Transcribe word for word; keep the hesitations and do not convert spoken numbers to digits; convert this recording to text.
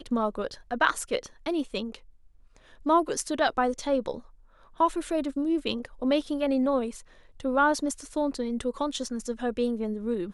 Margaret, a basket, anything. Margaret stood up by the table, half afraid of moving or making any noise to arouse Mister Thornton into a consciousness of her being in the room.